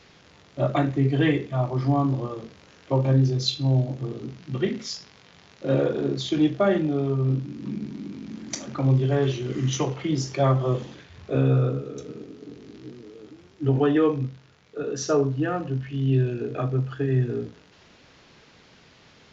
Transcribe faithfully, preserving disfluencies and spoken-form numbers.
euh, intégrer et à rejoindre euh, l'organisation euh, BRICS, euh, ce n'est pas une, comment dirais-je, une surprise, car euh, le royaume euh, saoudien, depuis euh, à peu près euh,